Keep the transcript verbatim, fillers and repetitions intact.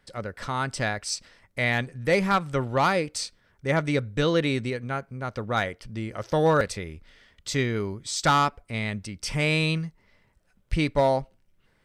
other contexts, and they have the right, they have the ability, the not not the right, the authority to stop and detain people